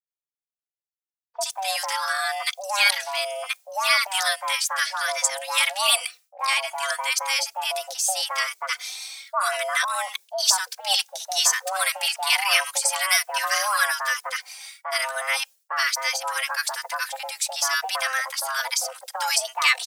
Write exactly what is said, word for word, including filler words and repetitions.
Sitten jutellaan järven jäätilanteesta, Lahdenseudun järvien jäiden tilanteesta ja sitten tietenkin siitä, että huomenna on isot pilkkikisat, monen pilkkien riemuksi, sillä näytti jo vähän huonolta, että tänä vuonna ei päästäisi vuoden kaksituhattakaksikymmentäyksi kisaa pitämään tässä Lahdessa, mutta toisin kävi.